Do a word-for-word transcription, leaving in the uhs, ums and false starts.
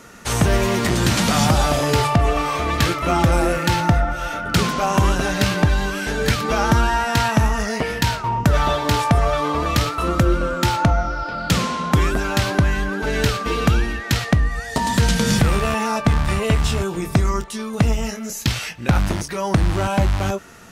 Nothing's going right, but